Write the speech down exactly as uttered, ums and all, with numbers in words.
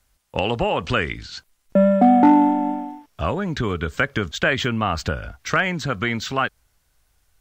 All aboard, please. Owing to a defective station master, trains have been slightly...